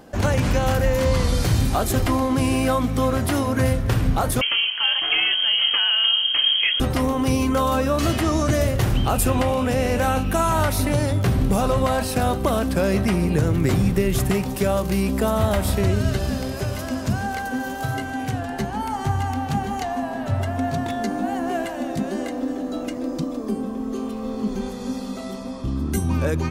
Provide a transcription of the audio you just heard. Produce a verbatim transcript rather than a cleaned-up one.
আছো তুমি অন্তর জুড়ে, আছো তুমি নয়ন জুড়ে, আছো মনের আকাশে। ভালোবাসা পাঠাই দিলাম এই দেশ থেকে বিকাশে।